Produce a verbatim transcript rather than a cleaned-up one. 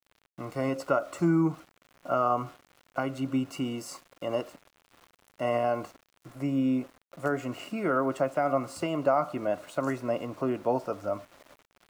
Okay, it's got two um, I G B Ts in it, and the version here, which I found on the same document, for some reason they included both of them,